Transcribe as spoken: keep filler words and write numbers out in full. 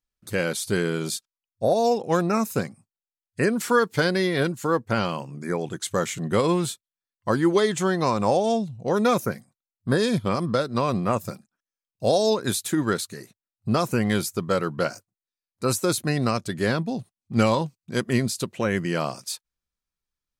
Cast is all or nothing. In for a penny, in for a pound, the old expression goes. Are you wagering on all or nothing? Me, I'm betting on nothing. All is too risky. Nothing is the better bet. Does this mean not to gamble? No, it means to play the odds.